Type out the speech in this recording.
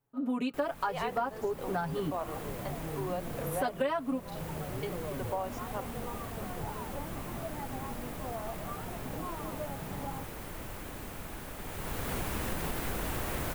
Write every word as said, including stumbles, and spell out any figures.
बुडी तर अजिबात होत नाही. सगळ्या ग्रुप